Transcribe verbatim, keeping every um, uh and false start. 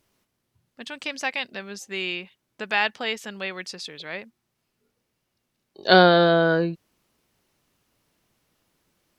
Which one came second? That was the the Bad Place and Wayward Sisters, right? Uh,